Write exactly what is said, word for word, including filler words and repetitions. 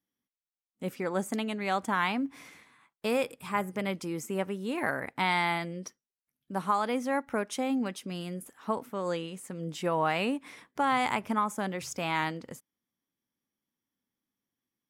If you're listening in real time, it has been a doozy of a year, and the holidays are approaching, which means hopefully some joy, but I can also understand